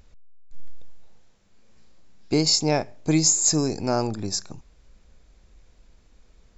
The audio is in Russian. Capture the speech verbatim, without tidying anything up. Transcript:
песня присциллы на английском